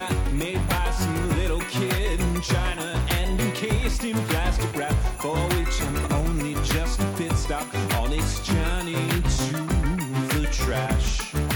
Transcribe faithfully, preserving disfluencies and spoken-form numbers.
Made by some little kid in China and encased in plastic wrap, for which I'm only just a pit stop on its journey to the trash.